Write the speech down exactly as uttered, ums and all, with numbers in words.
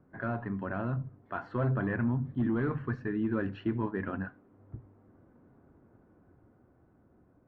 A cada temporada pasó al Palermo y luego fue cedido al Chievo Verona.